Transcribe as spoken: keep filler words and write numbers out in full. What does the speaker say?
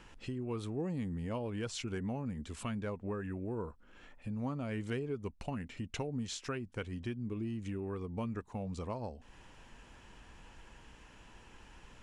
He was worrying me all yesterday morning to find out where you were, and when I evaded the point, he told me straight that he didn't believe you were the Bundercombes at all.